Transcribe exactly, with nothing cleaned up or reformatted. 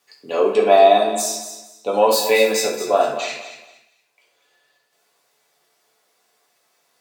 No demands, the most famous of the bunch.